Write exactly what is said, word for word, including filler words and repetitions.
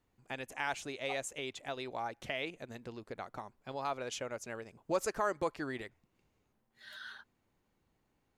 And it's Ashley, A S H L E Y K, and then DeLuca dot com. And we'll have it in the show notes and everything. What's the current book you're reading?